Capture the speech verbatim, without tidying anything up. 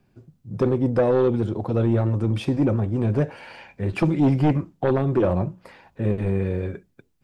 demek iddialı olabilir. O kadar iyi anladığım bir şey değil ama yine de e, çok ilgim olan bir alan. E,